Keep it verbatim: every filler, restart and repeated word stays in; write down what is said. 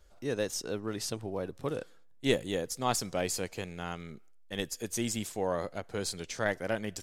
Yeah, that's a really simple way to put it. Yeah, yeah, it's nice and basic, and um, and it's it's easy for a, a person to track. They don't need to